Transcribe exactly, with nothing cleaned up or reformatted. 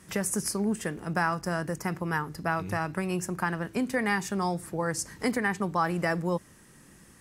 just a solution about uh, the Temple Mount, about mm-hmm. uh, bringing some kind of an international force, international body that will